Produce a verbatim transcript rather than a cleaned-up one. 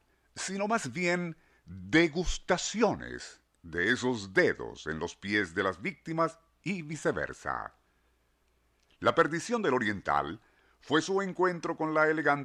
sino más bien degustaciones de esos dedos en los pies de las víctimas y viceversa. La perdición del oriental fue su encuentro con la elegante